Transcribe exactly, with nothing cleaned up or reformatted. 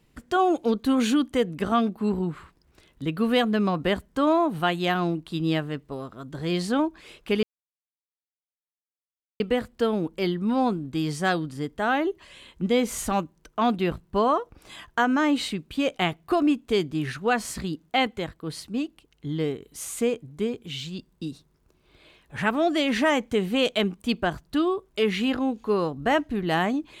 Berton ont toujours été de grands gourous. Les gouvernements Berton, voyant qu'il n'y avait pas de raison, que les Berton et le monde des autres États ne s'endurent pas, à main sur pied un comité des joailleries intercosmiques, le C D J I. J'avons déjà été V M T partout et j'irai encore bien plus loin